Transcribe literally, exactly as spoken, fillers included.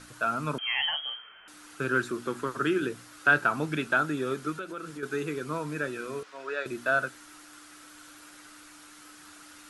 estaba normal, pero el susto fue horrible. O sea, estábamos gritando y yo, ¿tú te acuerdas que yo te dije que no, mira, yo no voy a gritar?